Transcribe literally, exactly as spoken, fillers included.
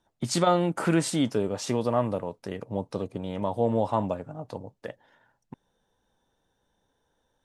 一番苦しいというか仕事なんだろうって思った時に、まあ訪問販売かなと思って。